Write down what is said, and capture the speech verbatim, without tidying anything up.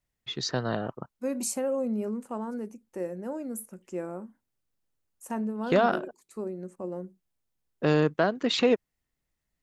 Bir şey sen ayarla. Böyle bir şeyler oynayalım falan dedik de ne oynasak ya? Sende var mı Ya böyle kutu oyunu falan? e, ben de şey